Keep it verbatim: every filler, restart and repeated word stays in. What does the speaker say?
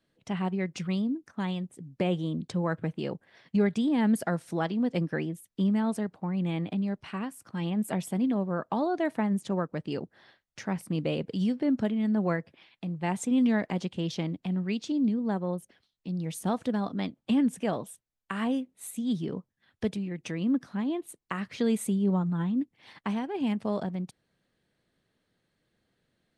to have your dream clients begging to work with you. Your D Ms are flooding with inquiries, emails are pouring in, and your past clients are sending over all of their friends to work with you. Trust me, babe, you've been putting in the work, investing in your education, and reaching new levels in your self-development and skills. I see you, but do your dream clients actually see you online? I have a handful of